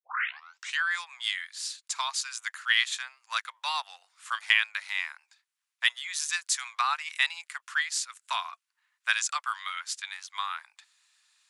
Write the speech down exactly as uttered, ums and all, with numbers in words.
Imperial Muse tosses the creation like a bauble from hand to hand, and uses it to embody any caprice of thought that is uppermost in his mind.